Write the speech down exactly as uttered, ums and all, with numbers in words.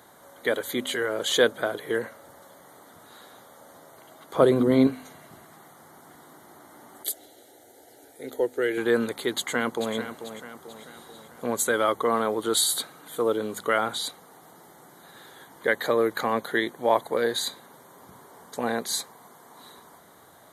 Got a future uh, shed pad here. Putting green. Incorporated in the kids' trampoline. trampoline. And once they've outgrown it, we'll just fill it in with grass. Got colored concrete walkways, plants.